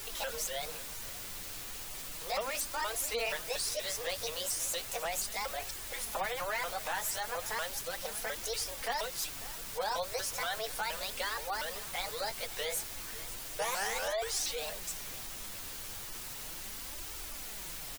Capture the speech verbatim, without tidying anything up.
He comes in. No response here. This shit is making me sick to my stomach. Farting around the past several times looking for a decent coach. Well, this time we finally got one, and look at this. Bullshit.